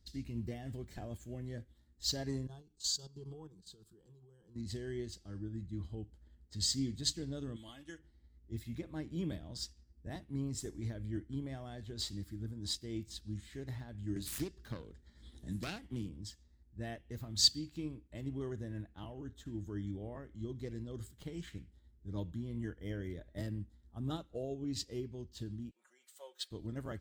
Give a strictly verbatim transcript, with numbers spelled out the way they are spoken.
speak in Danville, California, Saturday night, Sunday morning. So if you're anywhere in these areas, I really do hope to see you. Just another reminder, if you get my emails, that means that we have your email address, and if you live in the States, we should have your zip code. And that means that if I'm speaking anywhere within an hour or two of where you are, you'll get a notification that I'll be in your area. And I'm not always able to meet and greet folks, but whenever I